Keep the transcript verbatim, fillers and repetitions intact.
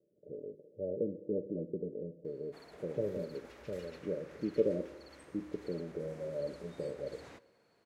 Uh, and just like it also is kind of, kind of, yeah, keep it up, keep the thing going on, and don't let it